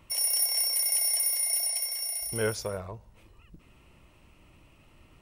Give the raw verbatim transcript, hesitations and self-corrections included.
Meir Sayal.